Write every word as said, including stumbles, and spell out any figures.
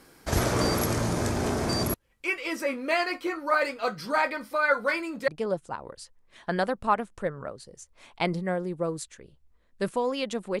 It is a mannequin riding a dragonfire raining down gilliflowers, another pot of primroses, and an early rose tree, the foliage of which